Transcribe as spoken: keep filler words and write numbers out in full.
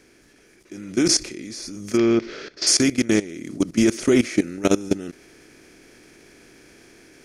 In this case, the Sigynnae would be a Thracian rather than an